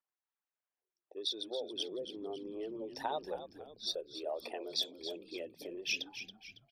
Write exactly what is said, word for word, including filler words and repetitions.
"This is what was written on the emerald tablet," said the alchemist when he had finished.